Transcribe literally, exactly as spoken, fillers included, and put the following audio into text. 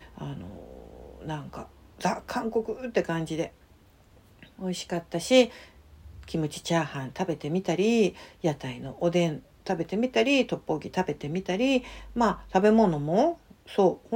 あのなんかザ・韓国って感じで美味しかったし、キムチチャーハン食べてみたり、屋台のおでん食べてみたり、トッポギ食べてみたり、まあ食べ物もそう